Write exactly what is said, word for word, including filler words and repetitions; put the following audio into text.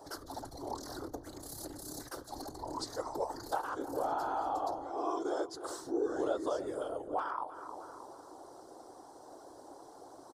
Wow. Oh, that's crazy. Well, that's like, uh, wow.